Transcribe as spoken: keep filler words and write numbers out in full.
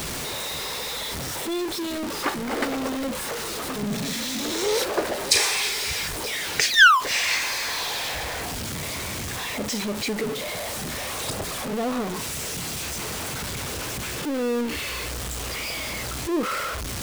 Thank you. That doesn't look too good. Go home. Hmm. Whew.